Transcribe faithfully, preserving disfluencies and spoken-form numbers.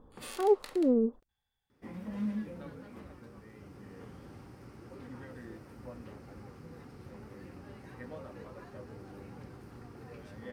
I see.